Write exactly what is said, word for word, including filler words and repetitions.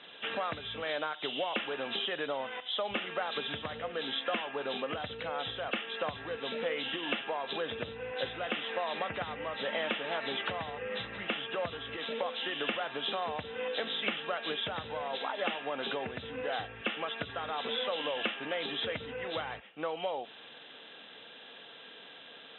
Promised land, I can walk with them, shit it on. So many rappers, it's like I'm in the star with them. But less concept, stock rhythm, pay dues, bar wisdom. As legends fall, my godmother answer heaven's call. Preachers' daughters get fucked in the Reverend's hall. M C's reckless eyeball, why y'all wanna go and do that? Must have thought I was solo, the name just say to you act, no more.